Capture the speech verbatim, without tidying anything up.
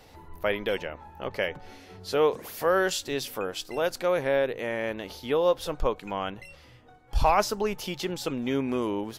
Fighting Dojo. Okay. So, first is first. Let's go ahead and heal up some Pokemon. Possibly teach him some new moves.